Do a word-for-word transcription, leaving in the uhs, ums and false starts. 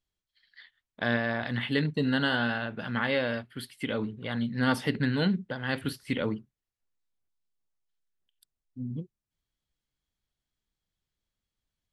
آه انا حلمت ان انا بقى معايا فلوس كتير قوي، يعني ان انا صحيت من النوم بقى معايا فلوس كتير قوي.